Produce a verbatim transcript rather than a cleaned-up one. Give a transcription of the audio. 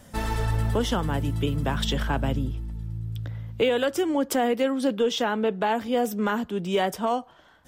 خوش آمدید به این بخش خبری. ایالات متحده روز دوشنبه برخی از محدودیت‌ها